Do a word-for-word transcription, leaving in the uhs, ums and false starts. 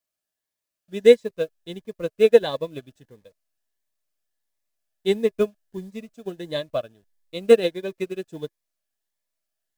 വിദേശത്ത് എനിക്ക് പ്രത്യേക ലാഭം ലഭിച്ചിട്ടുണ്ട്. എന്നിട്ടും പുഞ്ചിരിച്ചുകൊണ്ട് ഞാൻ പറഞ്ഞു, എന്റെ രേഖകൾക്കെതിരെ ചുമ